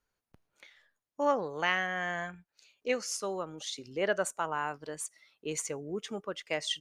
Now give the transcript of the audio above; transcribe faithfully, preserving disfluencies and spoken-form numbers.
Olá, eu sou a Mochileira das Palavras. Esse é o último podcast